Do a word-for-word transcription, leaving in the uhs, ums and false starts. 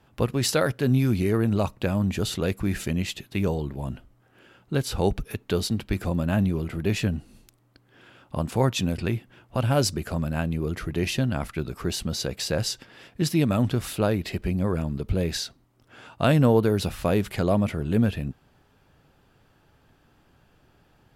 But we start the new year in lockdown just like we finished the old one. Let's hope it doesn't become an annual tradition. Unfortunately, what has become an annual tradition after the Christmas excess is the amount of fly tipping around the place. I know there's a five kilometre limit in